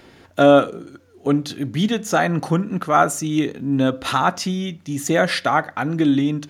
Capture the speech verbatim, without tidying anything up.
äh, und bietet seinen Kunden quasi eine Party, die sehr stark angelehnt